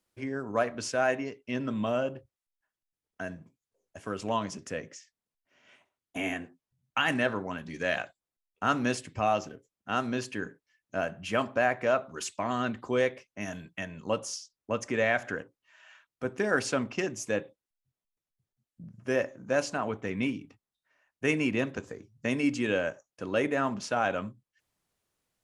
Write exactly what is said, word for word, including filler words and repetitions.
here right beside you in the mud and for as long as it takes. And I never want to do that. I'm Mister Positive. I'm Mister Uh, jump back up, respond quick, and and let's let's get after it. But there are some kids that that that's not what they need. They need empathy. They need you to to lay down beside them